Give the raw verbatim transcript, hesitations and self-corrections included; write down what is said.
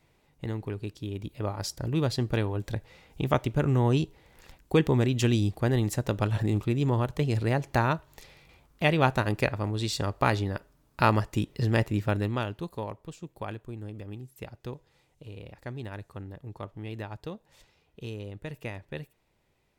e non quello che chiedi e basta. Lui va sempre oltre. Infatti per noi quel pomeriggio lì, quando hanno iniziato a parlare di nuclei di morte, in realtà è arrivata anche la famosissima pagina Amati, smetti di fare del male al tuo corpo, sul quale poi noi abbiamo iniziato eh, a camminare con Un corpo mi hai dato. E perché? Perché